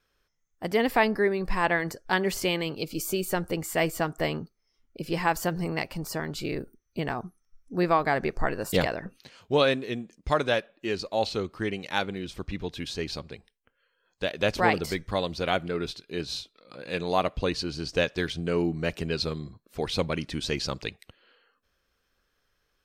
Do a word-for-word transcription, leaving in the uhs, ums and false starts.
Identifying grooming patterns, understanding if you see something, say something. If you have something that concerns you, you know, we've all got to be a part of this yeah. together. Well, and, and part of that is also creating avenues for people to say something. That That's right. one of the big problems that I've noticed is uh, in a lot of places is that there's no mechanism for somebody to say something.